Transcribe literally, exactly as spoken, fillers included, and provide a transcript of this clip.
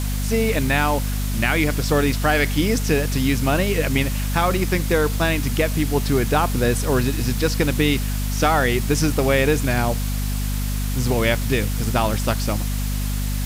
and now now you have to store these private keys to, to use money. I mean, how do you think they're planning to get people to adopt this? Or is it, is it just going to be, sorry, this is the way it is now. This is what we have to do because the dollar sucks so much.